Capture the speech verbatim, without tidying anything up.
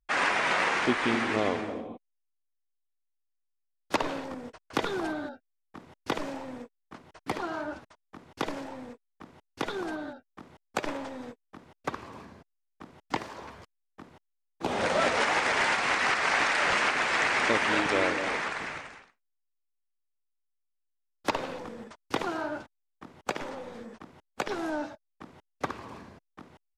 Speaking low. Talking low.